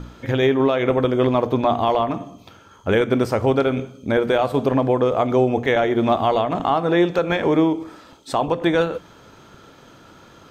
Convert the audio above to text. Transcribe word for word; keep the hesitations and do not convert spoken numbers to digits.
മേഖലയിലുള്ള ഇടപെടലുകൾ നടത്തുന്ന ആളാണ്. അദ്ദേഹത്തിൻ്റെ സഹോദരൻ നേരത്തെ ആസൂത്രണ ബോർഡ് അംഗവുമൊക്കെ ആയിരുന്ന ആളാണ്. ആ നിലയിൽ തന്നെ ഒരു സാമ്പത്തിക